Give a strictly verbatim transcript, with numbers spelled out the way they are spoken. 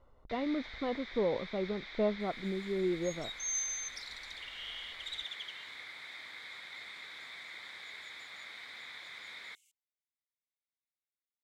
Game was plentiful as they went further up the Missouri River.